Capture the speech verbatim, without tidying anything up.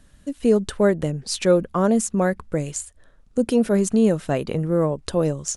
In the field toward them strode honest Mark Brace, looking for his neophyte in rural toils.